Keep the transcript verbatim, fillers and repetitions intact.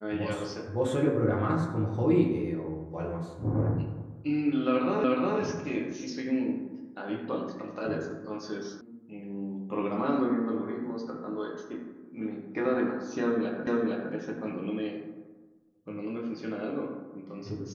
Ah, ya lo ¿Vos, sé. vos solo programás como hobby eh, o, o algo más? Mm, La verdad, la verdad es que sí soy un adicto a las pantallas, entonces mm, programando, viendo algoritmos, tratando de... Es que me queda demasiado en la, ca- en la cabeza cuando no me, cuando no me funciona algo. Entonces